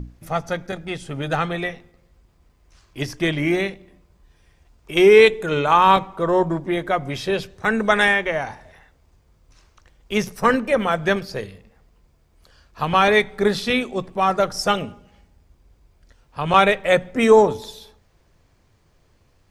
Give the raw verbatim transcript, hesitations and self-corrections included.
Infrastructure की सुविधा मिले, इसके लिए एक लाख करोड़ रुपए का विशेष फंड बनाया गया है। इस फंड के माध्यम से हमारे कृषि उत्पादक संघ, हमारे एफ पी ओज़